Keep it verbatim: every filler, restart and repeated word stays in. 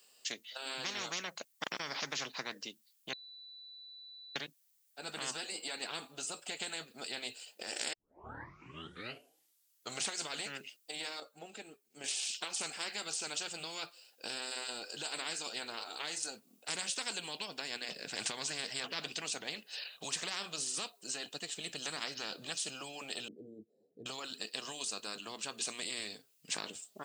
شيء بيني وبينك انا ما بحبش الحاجات دي يعني انا بالنسبه لي يعني بالظبط كده كان يعني مش هكذب عليك هي ممكن مش احسن حاجه بس انا شايف ان هو آه لا انا عايز يعني عايز انا هشتغل للموضوع ده يعني فاهم قصدي هي بتاعه مئتين وسبعين وشكلها عامل بالظبط زي الباتيك فيليب اللي انا عايزها بنفس اللون اللي هو الروزه ده اللي هو مش عارف بيسميه ايه مش عارف